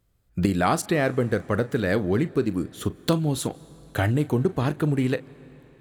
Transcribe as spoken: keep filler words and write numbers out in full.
The last airbender படத்துல ஒளிப்பதிவு சுத்த மோசம், கண்ணை கொண்டு பார்க்க முடியல.